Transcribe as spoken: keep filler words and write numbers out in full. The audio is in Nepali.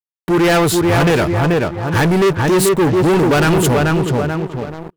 पुर्याओस् भनेर हामीले त्यसको गुण बनाउँछौं।